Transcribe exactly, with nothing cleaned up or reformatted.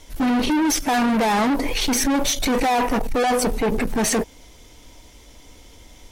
When he was found out, he switched to that of philosophy professor